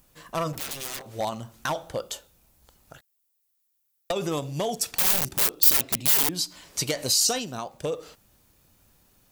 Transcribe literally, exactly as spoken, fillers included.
and I'm getting out one output. So there are multiple inputs I could use to get the same output.